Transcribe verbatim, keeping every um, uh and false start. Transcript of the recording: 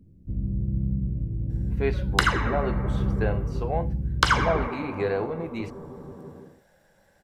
Facebook neɣ deg usebter n tesɣunt neɣ deg yigrawen i d